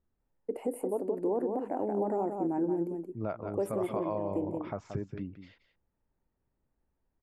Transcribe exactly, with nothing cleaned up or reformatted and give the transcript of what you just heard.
بتحس برضه بدوار البحر؟ اول مره اعرف المعلومه دي. لا كويس انك بصراحة نبهتني. اه حسيت بيه.